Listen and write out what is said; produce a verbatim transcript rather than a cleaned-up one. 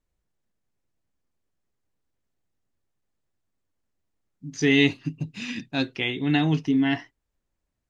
Sí, ok, una última.